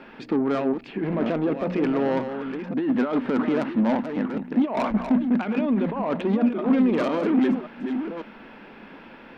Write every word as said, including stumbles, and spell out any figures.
historia och hur man kan hjälpa till och bidrag för giraffmat helt enkelt. Ja, ja men underbart. Jätteroligt. Ja, roligt.